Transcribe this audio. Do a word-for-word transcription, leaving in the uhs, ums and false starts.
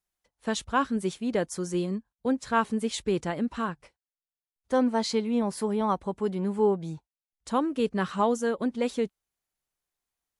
versprachen sich wiederzusehen und trafen sich später im Park. Tom va chez lui en souriant à propos du nouveau hobby. Tom geht nach Hause und lächelt